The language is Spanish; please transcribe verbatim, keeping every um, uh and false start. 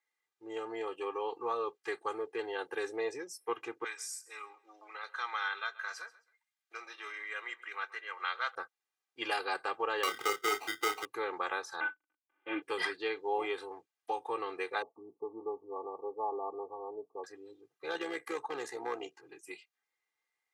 Mío, mío, yo lo, lo adopté cuando tenía tres meses porque pues eh, hubo una camada en la casa donde yo vivía, mi prima tenía una gata y la gata por allá otro tiempo quedó embarazada. Entonces llegó y es un poco non de gatitos y los iban a regalar, no sabían ni qué hacer. Y yo, "Venga, yo me quedo con ese monito", les dije.